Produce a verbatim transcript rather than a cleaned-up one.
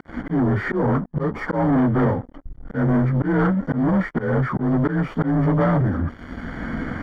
He was short but strongly built, and his beard and mustache were the biggest things about him.